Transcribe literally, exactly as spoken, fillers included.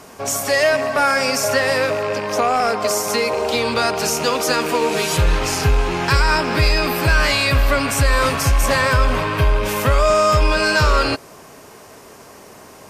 Step by step, the clock is ticking, but there's no time for regrets. I've been flying from town to town, from London